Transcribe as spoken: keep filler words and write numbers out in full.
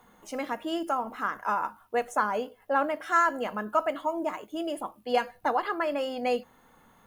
ใช่ไหมคะพี่จองผ่านเอ่อเว็บไซต์แล้วในภาพเนี่ยมันก็เป็นห้องใหญ่ที่มีสองเตียงแต่ว่าทำไมในใน